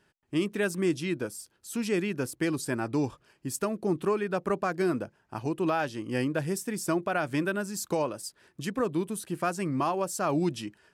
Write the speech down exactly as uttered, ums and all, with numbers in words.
Entre as medidas sugeridas pelo senador estão o controle da propaganda, a rotulagem e ainda a restrição para a venda nas escolas de produtos que fazem mal à saúde,